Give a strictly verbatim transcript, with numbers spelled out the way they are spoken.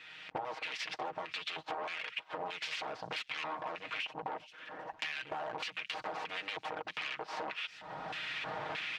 In most cases, global teachers derived from the exercise of this power are unquestionable, and knowledge of the discovery and nature of the power itself.